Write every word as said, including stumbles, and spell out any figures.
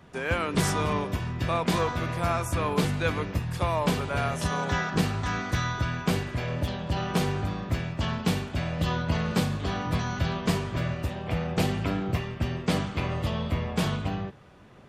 There and so Pablo Picasso was never called an asshole.